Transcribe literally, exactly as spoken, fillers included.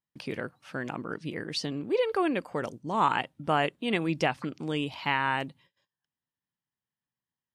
prosecutor for a number of years. And we didn't go into court a lot, but, you know, we definitely had